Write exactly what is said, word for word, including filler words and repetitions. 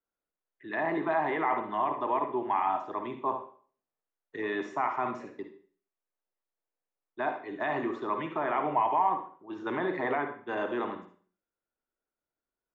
الاهلي بقى هيلعب النهارده برضو مع سيراميكا آه، الساعه خمسة كده. لا، الاهلي وسيراميكا هيلعبوا مع بعض، والزمالك هيلعب آه، بيراميدز.